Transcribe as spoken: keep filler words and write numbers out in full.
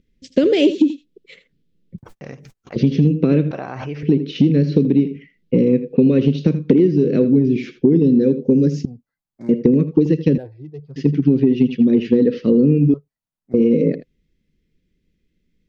também. É, a gente não para para refletir, né, sobre é, como a gente está preso a algumas escolhas, né, ou como, assim, é, tem uma coisa que é da vida que eu sempre vou ver gente mais velha falando, é,